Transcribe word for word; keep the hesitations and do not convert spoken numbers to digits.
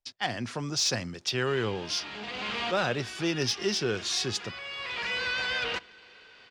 and from the same materials. But if Venus is a sister